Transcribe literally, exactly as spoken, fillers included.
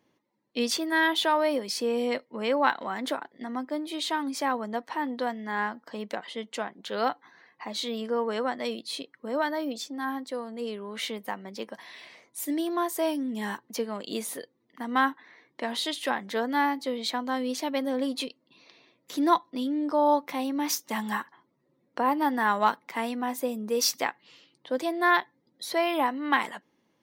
语气呢稍微有些委婉婉转，那么根据上下文的判断呢，可以表示转折，还是一个委婉的语气。委婉的语气呢，就例如是咱们这个すみません呀这种意思。那么表示转折呢，就是相当于下边的例句。昨日リンゴを買いましたが、バナナは買いませんでした。昨天呢，虽然买了